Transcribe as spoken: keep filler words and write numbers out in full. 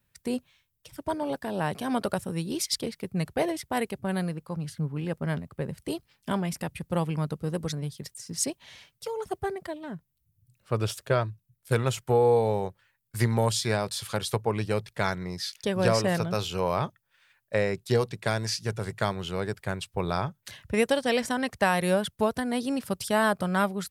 και θα πάνε όλα καλά. Και άμα το καθοδηγήσεις και έχεις και την εκπαίδευση, πάρε και από έναν ειδικό μια συμβουλή, από έναν εκπαιδευτή, άμα έχεις κάποιο πρόβλημα το οποίο δεν μπορείς να διαχειριστείς εσύ, και όλα θα πάνε καλά. Φανταστικά. Θέλω να σου πω δημόσια ότι σε ευχαριστώ πολύ για ό,τι κάνεις για εσένα. Όλα αυτά τα ζώα. Ε, και ό,τι κάνεις για τα δικά μου ζώα, γιατί κάνεις πολλά. Παιδιά, τώρα το λέω σαν νεκτάριος, που όταν έγινε η φωτιά τον Αύγουστο